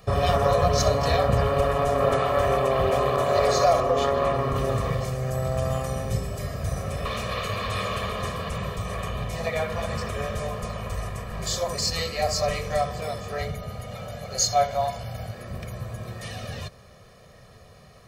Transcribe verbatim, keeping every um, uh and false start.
Народ Сантьяго. И замуж. You saw me sitting outside aircraft two and three with the smoke on.